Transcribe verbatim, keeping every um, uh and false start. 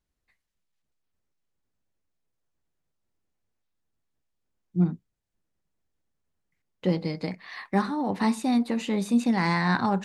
嗯。对对对，然后我发现就是新西兰啊、澳